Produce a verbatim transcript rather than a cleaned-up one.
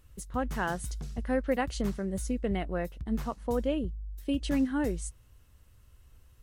This podcast, a co-production from the Super Network and Pop four D, featuring hosts